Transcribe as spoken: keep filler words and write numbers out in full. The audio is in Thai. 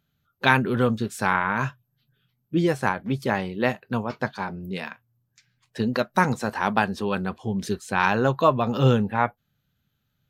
การอุดมศึกษาวิทยาศาสตร์วิจัยและนวัตกรรมเนี่ยถึงกับตั้งสถาบันสุวรรณภูมิศึกษาแล้วก็บังเอิญครับ